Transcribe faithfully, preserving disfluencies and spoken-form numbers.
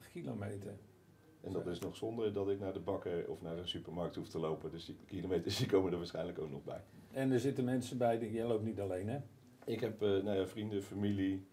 kilometer. En dat is nog zonder dat ik naar de bakker of naar een supermarkt hoef te lopen. Dus die kilometers die komen er waarschijnlijk ook nog bij. En er zitten mensen bij, die, jij loopt niet alleen hè? Ik heb uh, nou ja, vrienden, familie,